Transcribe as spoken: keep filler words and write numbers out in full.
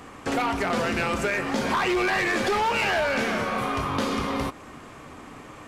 Cock out right now and say, how you ladies doing?